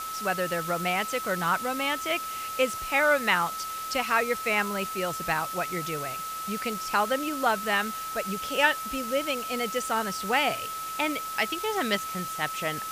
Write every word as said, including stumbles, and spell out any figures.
whether they're romantic or not romantic, is paramount to how your family feels about what you're doing. You can tell them you love them, but you can't be living in a dishonest way. And I think there's a misconception